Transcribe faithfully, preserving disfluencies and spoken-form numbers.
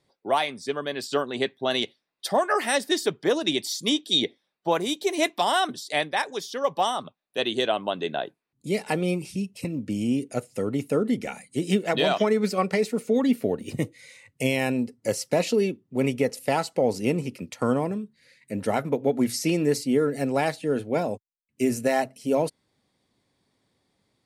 Ryan Zimmerman has certainly hit plenty. Turner has this ability. It's sneaky, but he can hit bombs, and that was sure a bomb that he hit on Monday night. Yeah, I mean, he can be a thirty thirty guy. He, at yeah. one point, he was on pace for forty forty. And especially when he gets fastballs in, he can turn on them and drive them. But what we've seen this year and last year as well is that he also